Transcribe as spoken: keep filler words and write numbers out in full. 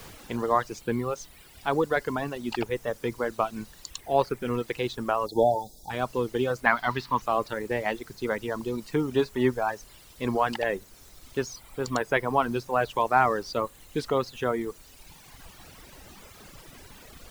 in regards to stimulus, I would recommend that you do hit that big red button. Also the notification bell as well. I upload videos now every single solitary day. As you can see right here, I'm doing two just for you guys in one day. Just this is my second one in just the last twelve hours, so just goes to show you